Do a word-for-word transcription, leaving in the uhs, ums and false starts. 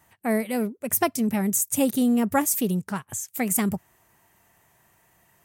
or, or expecting parents taking a breastfeeding class, for example.